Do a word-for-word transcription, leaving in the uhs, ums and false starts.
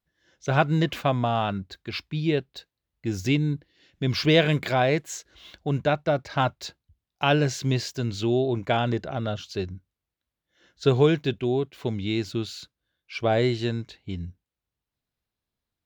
Se hatten nit vermahnt, gespiert, gesinn, mit'm schweren Kreiz, und dat dat hat, alles missten so und gar nit anders sinn. Se holte dort vom Jesus schweigend hin.